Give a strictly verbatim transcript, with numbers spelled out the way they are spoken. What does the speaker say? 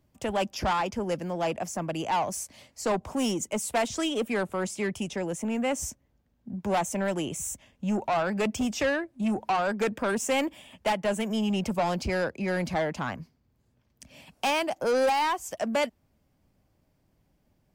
to like try to live in the light of somebody else. So please, especially if you're a first year teacher listening to this, bless and release. You are a good teacher. You are a good person. That doesn't mean you need to volunteer your entire time. And last but